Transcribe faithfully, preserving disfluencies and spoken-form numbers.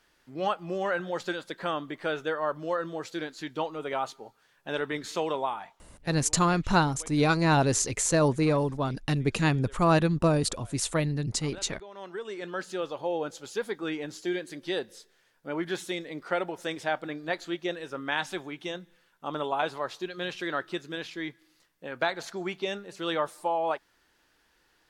want more and more students to come because there are more and more students who don't know the gospel and that are being sold a lie. And as time passed, the young artist excelled the old one and became the pride and boast of his friend and teacher. That's what's going on really in Mercedale as a whole, and specifically in students and kids. I mean, we've just seen incredible things happening. Next weekend is a massive weekend um, in the lives of our student ministry and our kids ministry. You know, back to school weekend, it's really our fall. Like,